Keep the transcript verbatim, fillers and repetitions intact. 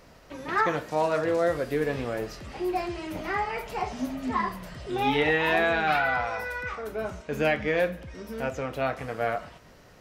It's gonna fall everywhere, but do it anyways. And then another test tub. Yeah. Is that good? Mm-hmm. That's what I'm talking about.